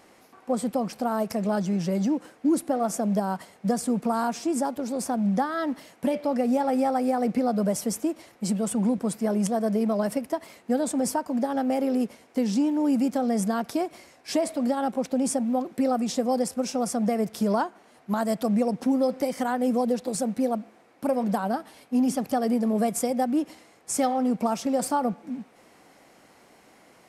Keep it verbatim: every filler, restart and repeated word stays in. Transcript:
Poslije tog štrajka, glađu i žeđu, uspela sam da, da se uplaši zato što sam dan pre toga jela, jela, jela i pila do besvesti. Mislim, to su gluposti, ali izgleda da je imalo efekta. I onda su me svakog dana merili težinu i vitalne znake. Šestog dana, pošto nisam pila više vode, smršala sam devet kila. Mada je to bilo puno te hrane i vode što sam pila prvog dana i nisam htjela da idem u ve ce da bi se oni uplašili. A stvarno,